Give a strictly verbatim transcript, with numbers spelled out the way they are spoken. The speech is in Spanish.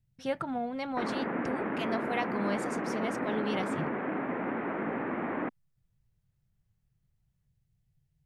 Quiero como un emoji tú que no fuera como esas opciones, ¿cuál hubiera sido?